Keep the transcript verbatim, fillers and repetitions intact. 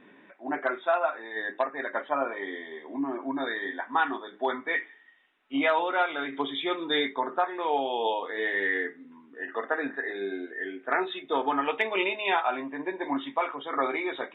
Una calzada, eh, parte de la calzada de uno, una de las manos del puente, y ahora la disposición de cortarlo, eh, el cortar el, el, el tránsito. Bueno, lo tengo en línea al intendente municipal José Rodríguez, aquí